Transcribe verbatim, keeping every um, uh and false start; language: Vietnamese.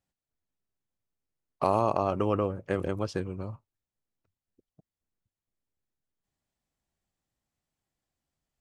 ờ ờ đúng rồi đúng rồi, em em có xem phim đó.